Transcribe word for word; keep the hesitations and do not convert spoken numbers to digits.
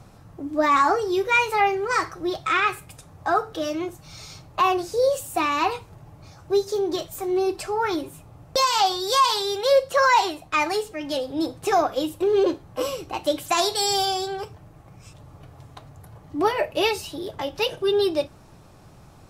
Well, you guys are in luck. We asked Okins, and he said we can get some new toys. Yay, yay, new toys! At least we're getting new toys. That's exciting. Where is he? I think we need to...